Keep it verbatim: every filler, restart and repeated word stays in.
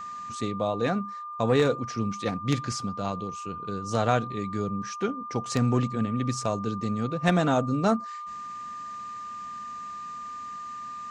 Rusya'yı bağlayan havaya uçurulmuştu. Yani bir kısmı daha doğrusu e, zarar e, görmüştü. Çok sembolik önemli bir saldırı deniyordu. Hemen ardından